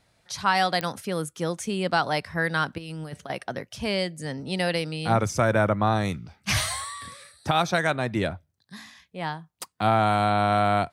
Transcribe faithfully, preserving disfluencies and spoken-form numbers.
child, I don't feel as guilty about like her not being with like other kids, and you know what I mean? Out of sight, out of mind. Tosh, I got an idea. Yeah. Uh,